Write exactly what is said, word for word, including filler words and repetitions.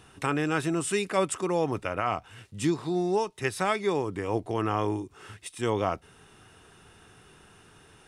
種なしのスイカを作ろう思ったら受粉を手作業で行う必要がある。